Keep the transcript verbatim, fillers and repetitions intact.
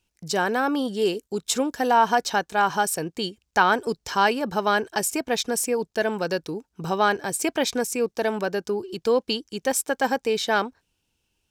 जानामि ये उच्छृङ्खलाः छात्राः सन्ति तान् उत्थाय भवान् अस्य प्रश्नस्य उत्तरं वदतु भवान् अस्य प्रश्नस्य उत्तरं वदतु इतोपि इतस्ततः तेषां